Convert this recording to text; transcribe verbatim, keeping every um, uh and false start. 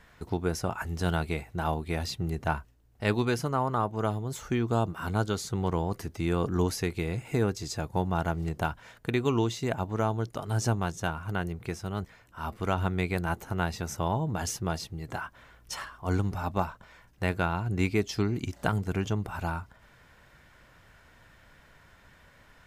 애굽에서 안전하게 나오게 하십니다. 애굽에서 나온 아브라함은 소유가 많아졌으므로 드디어 롯에게 헤어지자고 말합니다. 그리고 롯이 아브라함을 떠나자마자 하나님께서는 아브라함에게 나타나셔서 말씀하십니다. 자, 얼른 봐봐. 내가 네게 줄 이 땅들을 좀 봐라.